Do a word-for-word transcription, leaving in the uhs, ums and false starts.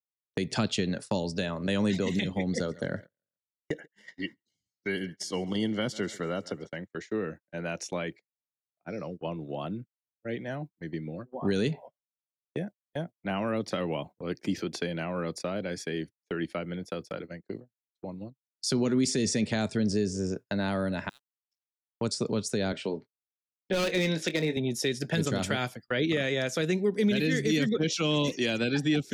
they touch it and it falls down. They only build new homes out there. It's only investors for that type of thing, for sure. And that's like, I don't know, one one right now, maybe more. Wow. Really? Yeah, yeah. An hour outside. Well, like Keith would say, an hour outside. I say thirty-five minutes outside of Vancouver. It's one one. So what do we say Saint Catharines is? Is an hour and a half? What's the what's the actual? No, I mean it's like anything you'd say. It depends the on the traffic, right? Yeah, yeah. So I think we're. I mean, that if is you're, the if you're official. Go- yeah, that is the official